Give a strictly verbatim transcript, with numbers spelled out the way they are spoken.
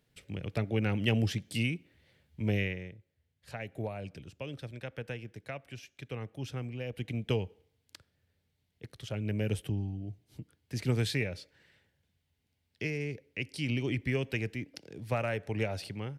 ας πούμε, όταν ακούει μια μουσική με high quality, τέλος πάντων, ξαφνικά πετάγεται κάποιος και τον ακούσα να μιλάει από το κινητό. Εκτός αν είναι μέρος του, της σκηνοθεσίας. Ε, εκεί λίγο η ποιότητα, γιατί βαράει πολύ άσχημα.